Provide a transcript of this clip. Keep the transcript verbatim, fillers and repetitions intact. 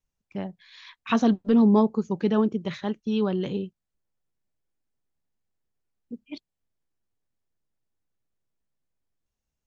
ك- حصل بينهم موقف وكده وانت اتدخلتي ولا ايه؟